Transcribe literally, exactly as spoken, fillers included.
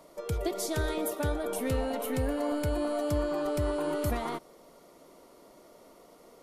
that shines from a true, true